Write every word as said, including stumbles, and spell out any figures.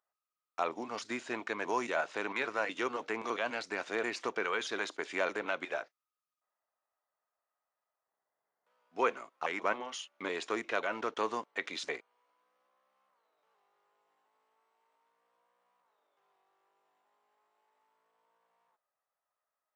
Algunos dicen que me voy a hacer mierda y yo no tengo ganas de hacer esto, pero es el especial de Navidad. Bueno, ahí vamos, me estoy cagando todo, equis de.